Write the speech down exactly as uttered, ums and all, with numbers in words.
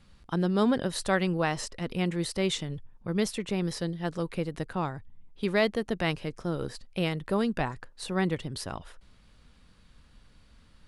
On the moment of starting west at Andrews Station, where Mister Jameson had located the car, he read that the bank had closed and, going back, surrendered himself.